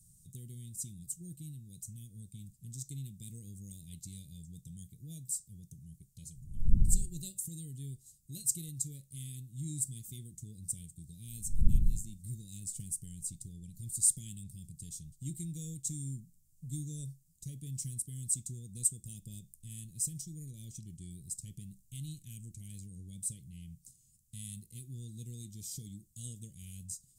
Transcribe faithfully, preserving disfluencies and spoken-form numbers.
what they're doing, seeing what's working and what's not working, and just getting a better overall idea of what the market wants and what the market doesn't want. So without further ado, let's get into it and use my favorite tool inside of Google Ads, and that is the Google Ads Transparency tool when it comes to spying on competition. You can go to Google, type in Transparency tool, this will pop up, and essentially what it allows you to do is type in any advertiser or website name, and it will literally just show you all of their ads